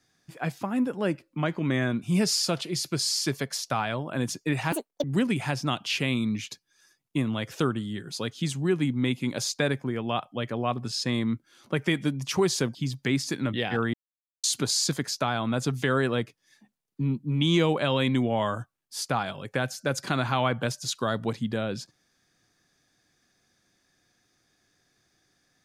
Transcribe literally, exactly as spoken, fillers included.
I find that like Michael Mann, he has such a specific style, and it's it has really has not changed in like thirty years. Like he's really making aesthetically a lot like a lot of the same. Like the the, the choice of he's based it in a yeah. very specific style, and that's a very like neo L A noir style. Like that's that's kind of how I best describe what he does.